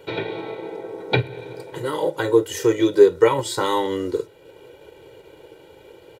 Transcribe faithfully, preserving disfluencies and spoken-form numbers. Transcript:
And now I'm going to show you the brown sound